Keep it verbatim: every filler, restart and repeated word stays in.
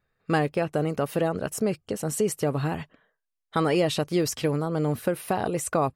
Märker att den inte har förändrats mycket sedan sist jag var här. Han har ersatt ljuskronan med någon förfärlig skap